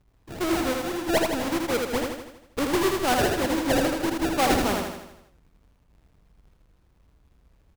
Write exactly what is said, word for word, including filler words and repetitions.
এগুলি সরাসরি জলচ্যুতি করা হয়।